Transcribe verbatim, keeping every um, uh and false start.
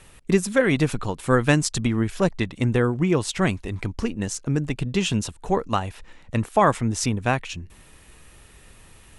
It is very difficult for events to be reflected in their real strength and completeness amid the conditions of court life and far from the scene of action.